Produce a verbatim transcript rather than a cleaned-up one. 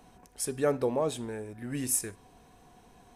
C'est bien dommage, mais lui, c'est